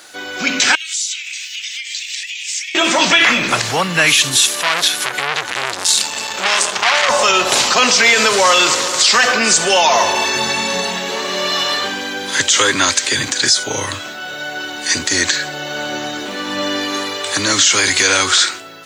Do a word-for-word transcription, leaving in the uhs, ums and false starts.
We can't freedom from Britain. And one nation's fight for independence. The most powerful country in the world threatens war. I tried not to get into this war, and did. And now try to get out.